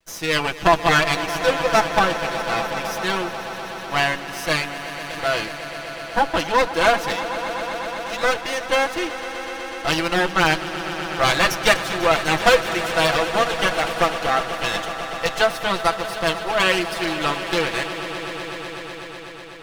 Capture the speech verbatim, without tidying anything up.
Here with Popeye, and he's still got that pipe in his mouth, and he's still wearing the same clothes. Popeye, you're dirty. Do you like being dirty? Are you an old man? Right, let's get to work. Now, hopefully today I want to get that front garden finished. It just feels like I've spent way too long doing it.